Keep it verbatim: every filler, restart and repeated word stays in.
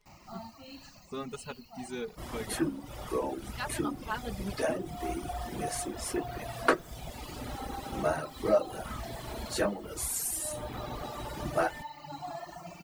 So, und das hatte diese Folge. Es gab schon auch wahre Dundee, Mississippi. My brother, Jonas. My